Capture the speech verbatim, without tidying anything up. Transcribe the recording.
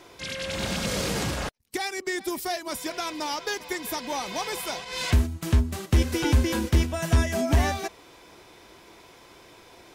Kenny B too famous, you don't know. Big things are going. What is that? People are your